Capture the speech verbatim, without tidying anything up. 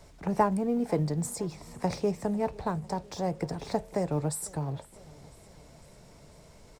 Roedd angen i ni fynd yn syth, felly aethon ni â'r plant adre gyda'r llythyr o'r ysgol.